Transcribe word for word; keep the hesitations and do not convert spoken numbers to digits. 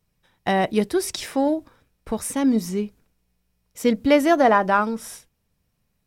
Euh, il y a tout ce qu'il faut pour s'amuser. C'est le plaisir de la danse.